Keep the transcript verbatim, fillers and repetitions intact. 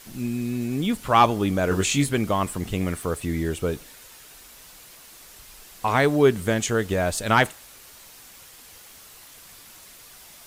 Mm, you've probably met her, but she's been gone from Kingman for a few years. But I would venture a guess, and I've